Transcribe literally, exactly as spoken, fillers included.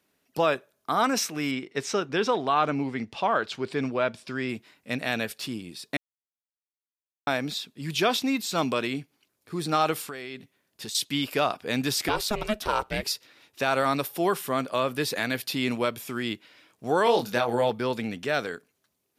But honestly, it's a, there's a lot of moving parts within Web three and N F Ts. And sometimes you just need somebody who's not afraid to speak up and discuss some of the topics that are on the forefront of this N F T and Web three world that we're all building together.